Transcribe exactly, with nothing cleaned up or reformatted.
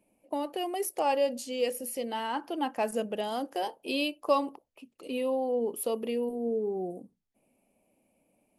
Conta uma história de assassinato na Casa Branca e, com, e o, sobre o,